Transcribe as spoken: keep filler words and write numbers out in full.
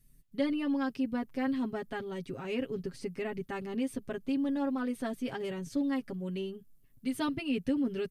dan yang mengakibatkan hambatan laju air untuk segera ditangani seperti menormalisasi aliran Sungai Kemuning. Di samping itu, menurut